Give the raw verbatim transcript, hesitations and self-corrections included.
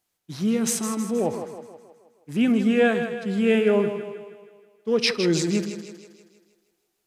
є сам Бог. Він є тією точкою, звідки